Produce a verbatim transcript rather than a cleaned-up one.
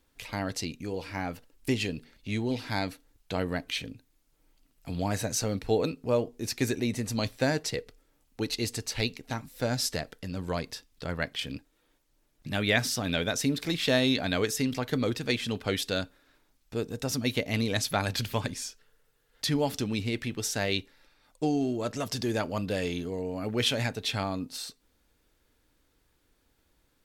clarity, you'll have vision, you will have direction. And why is that so important? Well, it's because it leads into my third tip, which is to take that first step in the right direction. Now, yes, I know that seems cliche. I know it seems like a motivational poster, but that doesn't make it any less valid advice. Too often we hear people say, oh, I'd love to do that one day, or I wish I had the chance.